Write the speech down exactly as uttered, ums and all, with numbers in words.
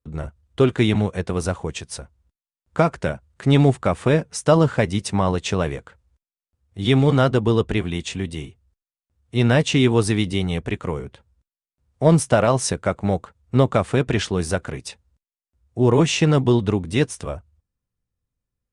только ему этого захочется. Как-то к нему в кафе стало ходить мало человек. Ему надо было привлечь людей. Иначе его заведение прикроют. Он старался как мог, но кафе пришлось закрыть. У Рощина был друг детства,